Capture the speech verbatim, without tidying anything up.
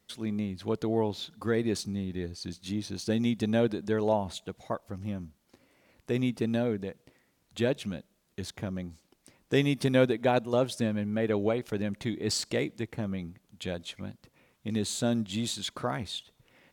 needs, what the world's greatest need is, is Jesus. They need to know that they're lost apart from Him. They need to know that judgment is coming. They need to know that God loves them and made a way for them to escape the coming judgment in His Son, Jesus Christ.